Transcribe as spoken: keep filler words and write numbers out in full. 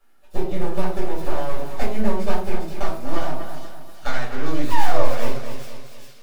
You know nothing of love, and you know nothing of love. I lose joy.